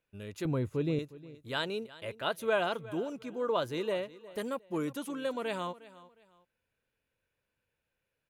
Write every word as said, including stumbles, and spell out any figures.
चेन्नयचे मैफलींत यान्नीन एकाच वेळार दोन कीबोर्ड वाजयले तेन्ना पळयतच उरलें मरे हांव.